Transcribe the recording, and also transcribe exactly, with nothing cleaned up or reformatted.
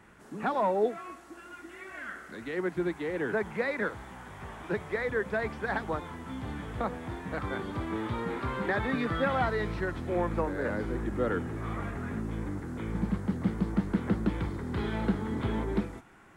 Hello. They gave it to the Gator. The Gator. The Gator takes that one. Now, do you fill out insurance forms on yeah, this? I think you better.